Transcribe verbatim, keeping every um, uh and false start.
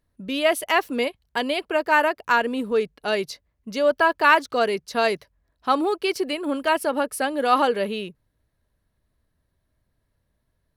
बीएसएफमे अनेक प्रकारक आर्मी होइत अछि जे ओतय काज करैत छथि, हमहुँ किछु दिन हुनका सभक सङ्ग रहल रही।